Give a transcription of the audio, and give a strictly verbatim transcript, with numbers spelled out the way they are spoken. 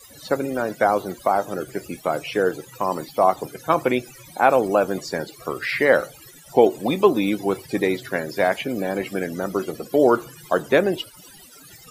seventy-nine thousand five hundred fifty-five shares of common stock of the company at eleven cents per share. Quote, we believe with today's transaction, management and members of the board are demonstrating